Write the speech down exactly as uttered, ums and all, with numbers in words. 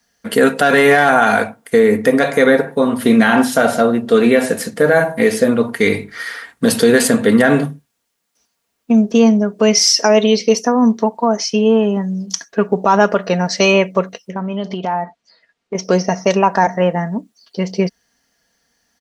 Cualquier tarea que tenga que ver con finanzas, auditorías, etcétera, es en lo que me estoy desempeñando. Entiendo, pues a ver, yo es que estaba un poco así em, preocupada porque no sé por qué camino tirar después de hacer la carrera, ¿no? Yo estoy